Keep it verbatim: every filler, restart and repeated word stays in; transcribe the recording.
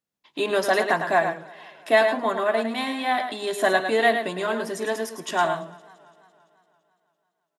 y no sale tan caro. Queda como una hora y media y está la Piedra del Peñol, no sé si lo has escuchado.